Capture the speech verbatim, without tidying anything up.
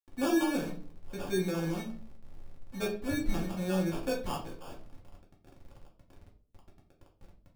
No, no, said the young one. But please come to me on your step pocket.